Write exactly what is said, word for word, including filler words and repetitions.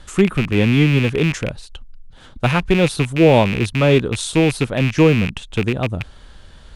frequently an union of interest. The happiness of one is made a source of enjoyment to the other.